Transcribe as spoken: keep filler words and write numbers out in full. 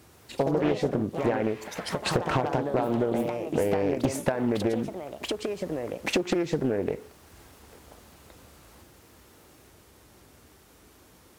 Onları yaşadım. Yani işte tartaklandım, e, istenmedim. Birçok şey yaşadım öyle. Birçok şey yaşadım öyle.